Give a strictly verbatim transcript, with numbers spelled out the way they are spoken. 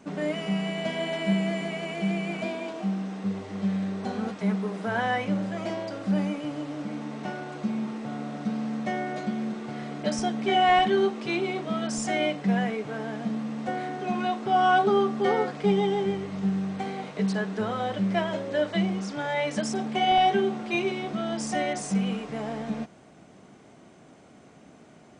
O tempo vai, o vento vem. Eu só quero que você caiba no meu colo, porque eu te adoro cada vez mais. Eu só quero que você siga